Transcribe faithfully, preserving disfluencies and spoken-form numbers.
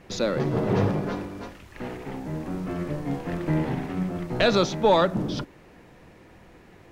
As a sport,